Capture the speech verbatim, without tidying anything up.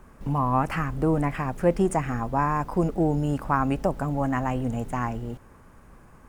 หมอถามดูนะคะเพื่อที่จะหาว่าคุณอูมีความวิตกกังวลอะไรอยู่ในใจ